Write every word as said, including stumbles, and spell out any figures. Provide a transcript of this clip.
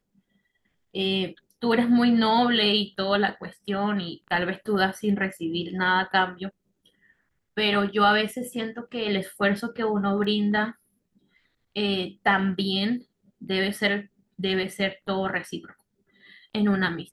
eh, tú eres muy noble y toda la cuestión y tal vez tú das sin recibir nada a cambio, pero yo a veces siento que el esfuerzo que uno brinda eh, también debe ser, debe ser todo recíproco en una amistad.